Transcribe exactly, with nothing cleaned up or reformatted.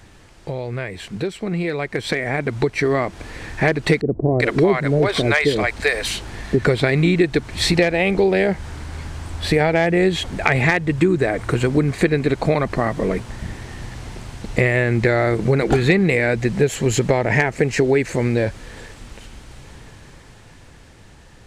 all nice. This one here, like I say, I had to butcher up. I had to take it apart. It, apart. it was nice, it was like, nice like this because I needed to see that angle there. See how that is? I had to do that because it wouldn't fit into the corner properly. And uh, when it was in there, this was about a half inch away from the